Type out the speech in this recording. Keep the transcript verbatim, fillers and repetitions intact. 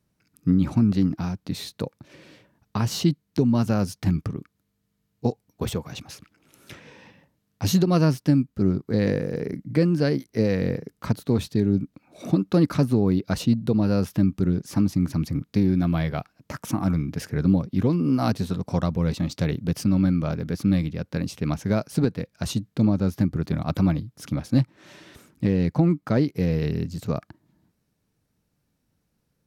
日本人アーティストアシッドマザーズテンプルをご紹介します。アシッドマザーズテンプル、えー、現在、えー、活動している本当に数多いアシッドマザーズテンプルサムシングサムシングという名前がたくさんあるんですけれども、いろんなアーティストとコラボレーションしたり別のメンバーで別名義でやったりしてますが、全てアシッドマザーズテンプルというのは頭につきますね。えー、今回、えー、実は